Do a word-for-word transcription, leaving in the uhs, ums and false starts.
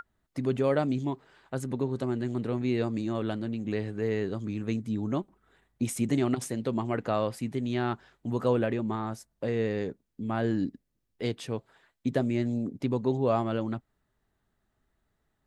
Tipo, yo ahora mismo, hace poco justamente encontré un video mío hablando en inglés de dos mil veintiuno y sí tenía un acento más marcado, sí tenía un vocabulario más eh, mal hecho y también tipo conjugaba mal algunas